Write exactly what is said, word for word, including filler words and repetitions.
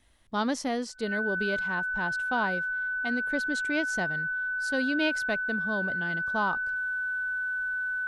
Mama says dinner will be at half past five and the Christmas tree at seven, so you may expect them home at nine o'clock.